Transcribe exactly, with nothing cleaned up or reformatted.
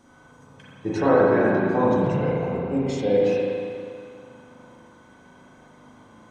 He tried again to concentrate on the big stage.